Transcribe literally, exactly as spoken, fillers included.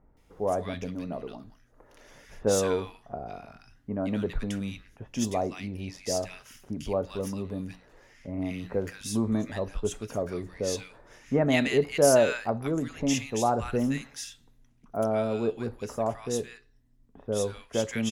before, before I jump into another one. So, uh, you know, and in between, just do light, easy stuff, keep blood flow moving, and because movement helps with recovery. So, yeah, man, it's uh, I've really changed a lot of things uh, with, with the CrossFit. So, stretching,